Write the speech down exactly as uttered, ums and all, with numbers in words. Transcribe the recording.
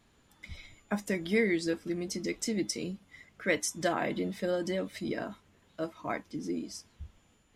After years of limited activity, Kretz died in Philadelphia of heart disease.